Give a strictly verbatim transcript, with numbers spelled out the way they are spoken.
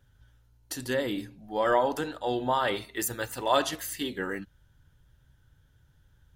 Today, Waralden Olmai is a mythologic figure in